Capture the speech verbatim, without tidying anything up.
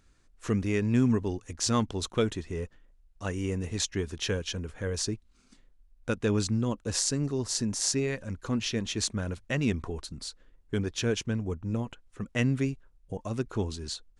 From the innumerable examples quoted here, that is in the history of the Church and of heresy, that there was not a single sincere and conscientious man of any importance whom the churchmen would not, from envy or other causes,